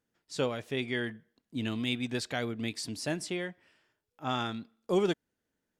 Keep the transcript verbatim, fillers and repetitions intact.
So I figured, you know, maybe this guy would make some sense here. Um, over the